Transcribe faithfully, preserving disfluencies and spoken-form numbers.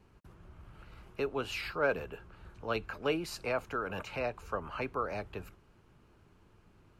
It was shredded, like lace after an attack from hyperactive